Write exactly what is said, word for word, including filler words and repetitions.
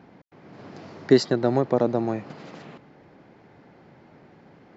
песня домой пора домой